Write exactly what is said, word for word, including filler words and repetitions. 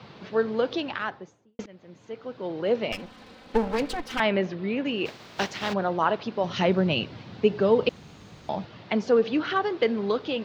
if we're looking at the seasons and cyclical living, the winter time is really a time when a lot of people hibernate. They go in. And so if you haven't been looking